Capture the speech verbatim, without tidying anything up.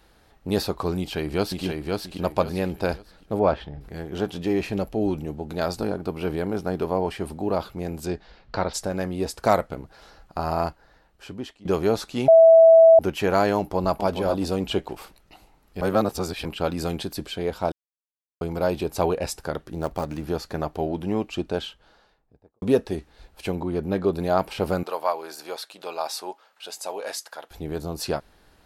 niesokolniczej wioski, wioski napadnięte. No właśnie, rzecz dzieje się na południu, bo gniazdo, jak dobrze wiemy, znajdowało się w górach między Karstenem i Jestkarpem, a przybyszki do wioski docierają po napadzie Alizończyków. Iwana Cazysiem, czy Alizończycy przejechali w swoim rajdzie cały Estkarp i napadli wioskę na południu, czy też te kobiety w ciągu jednego dnia przewędrowały z wioski do lasu przez cały Estkarp, nie wiedząc jak.